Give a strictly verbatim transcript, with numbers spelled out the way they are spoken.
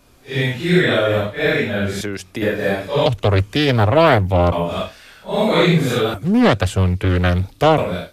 kirjailijan perinnöllisyystieteen tohtori Tiina Raevaaralta. Onko ihmisellä myötäsyntyinen tarve